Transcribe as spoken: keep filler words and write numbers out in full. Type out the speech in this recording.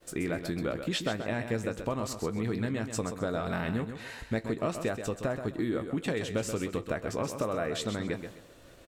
az életünkbe. A kislány elkezdett panaszkodni, hogy nem játszanak vele a lányok, meg hogy azt játszották, hogy ő a kutya, és beszorították az asztal alá, és nem engedték